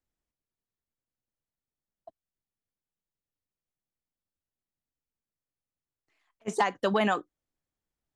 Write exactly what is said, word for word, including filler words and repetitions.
Exacto. Bueno,